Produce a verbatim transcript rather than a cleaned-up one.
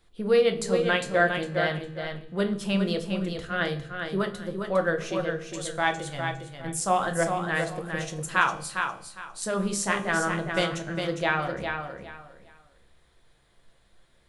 He waited till night darkened, then, when came the appointed time, he went to the quarter she had described to him, and saw and recognized the Christian's house. So he sat down on the bench under the gallery.